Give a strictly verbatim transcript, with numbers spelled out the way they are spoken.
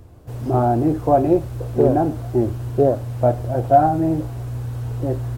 มานี่ข้อนี้ดูนั้นสิปัจจามิ